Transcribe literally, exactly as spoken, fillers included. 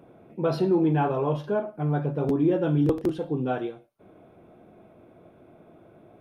Va ser nominada a l'Oscar en la categoria de millor actriu secundària.